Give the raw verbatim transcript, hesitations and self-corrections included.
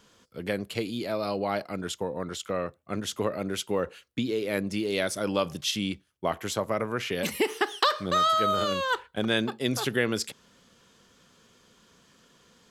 Again, K E L L Y underscore underscore underscore underscore B A N D A S. I love that she locked herself out of her shit. and, then that's and then Instagram is